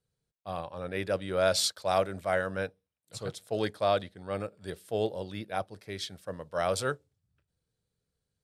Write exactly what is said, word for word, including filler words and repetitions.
uh, on an A W S cloud environment. Okay. So it's fully cloud. You can run the full Elite application from a browser.